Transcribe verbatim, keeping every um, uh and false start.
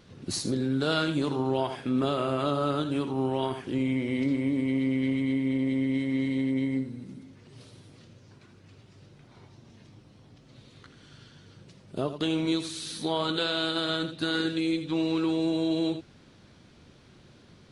بسم الله الرحمن الرحيم أقم الصلاة لدلوك